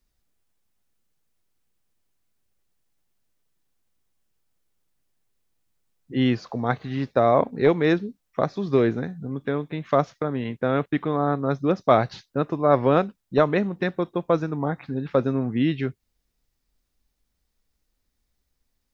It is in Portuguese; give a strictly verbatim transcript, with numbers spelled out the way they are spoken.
Isso, com marketing digital, eu mesmo faço os dois, né? Eu não tenho quem faça para mim. Então eu fico lá nas duas partes, tanto lavando e ao mesmo tempo eu estou fazendo marketing, né, fazendo um vídeo.